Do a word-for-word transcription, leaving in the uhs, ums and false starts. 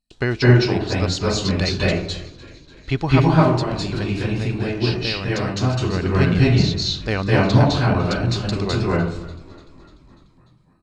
Spiritual truths thus known to date. People have a right to believe anything they wish. They are entitled to their own opinions. They are not, however, entitled to their oath.